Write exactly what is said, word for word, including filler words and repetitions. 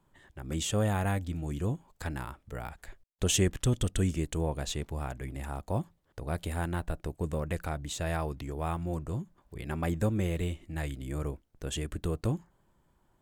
na mĩico ya rangi mũirũ kana black. Tũshape tũtũ tũigĩtwo gashape handũ-inĩ hako, tũgakĩhana ta tũkũthondeka mbica ya ũthiũ wa mũndũ wĩna maitho merĩ na iniũrũ. Tũshape tũtũ